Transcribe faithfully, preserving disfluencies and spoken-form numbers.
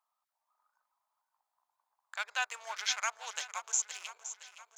Когда ты можешь работать побыстрее?